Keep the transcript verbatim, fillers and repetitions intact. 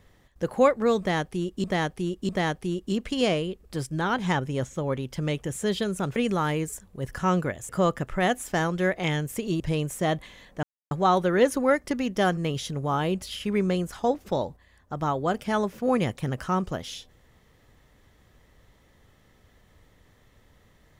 The court ruled that the that the that the E P A does not have the authority to make decisions on free lies with Congress. Koa Kapretz, founder and C E O Pain, said that while there is work to be done nationwide, she remains hopeful about what California can accomplish.